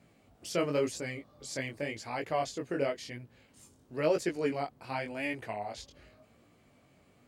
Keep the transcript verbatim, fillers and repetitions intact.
some of those thing, same things. High cost of production, relatively high land cost,